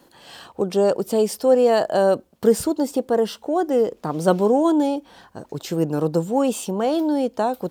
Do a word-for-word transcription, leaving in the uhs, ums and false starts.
Отже, оця історія присутності перешкоди, там, заборони, очевидно, родової, сімейної, так, от